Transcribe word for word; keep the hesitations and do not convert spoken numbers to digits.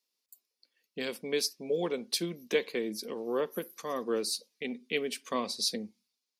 You have missed more than two decades of rapid progress in image processing.